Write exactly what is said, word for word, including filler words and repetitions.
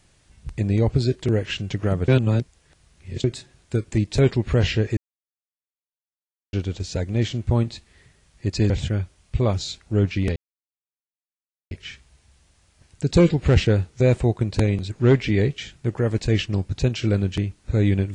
in the opposite direction to gravity. Note that the total pressure is measured at a stagnation point. It is pressure plus rho G H. The total pressure therefore contains rho G H, the gravitational potential energy per unit